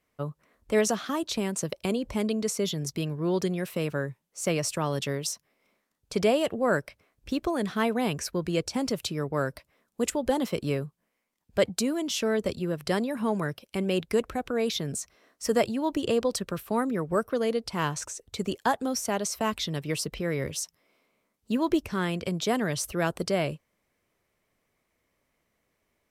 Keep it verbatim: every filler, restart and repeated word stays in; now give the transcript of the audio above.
there is a high chance of any pending decisions being ruled in your favor, say astrologers. Today at work, people in high ranks will be attentive to your work, which will benefit you. But do ensure that you have done your homework and made good preparations so that you will be able to perform your work-related tasks to the utmost satisfaction of your superiors. You will be kind and generous throughout the day.